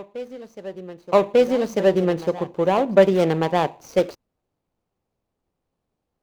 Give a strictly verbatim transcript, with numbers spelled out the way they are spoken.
El pes i la seva dimensió, el pes i la seva dimensió corporal varien amb edat, sexe,